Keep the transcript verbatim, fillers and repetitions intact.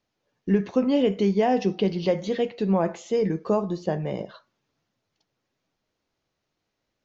Le premier étayage auquel il a directement accès est le corps de sa mère.